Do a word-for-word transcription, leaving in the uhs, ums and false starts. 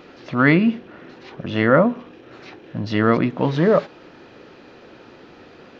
three, or zero, and zero equals zero.